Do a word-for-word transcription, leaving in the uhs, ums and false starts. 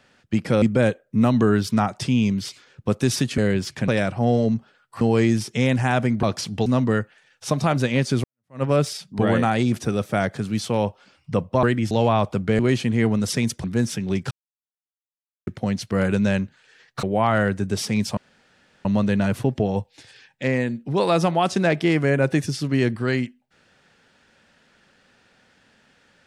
because we bet numbers, not teams. But this situation can play at home, noise, and having Bucks number. Sometimes the answer is in front of us, but right. we're naive to the fact because we saw the Bucks Brady's blow out the situation here when the Saints convincingly point spread, and then Kawhi did the Saints on Monday Night Football. And well, as I'm watching that game, man, I think this will be a great